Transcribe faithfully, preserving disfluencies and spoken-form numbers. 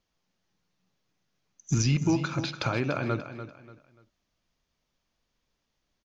Sieburg hat Teile einer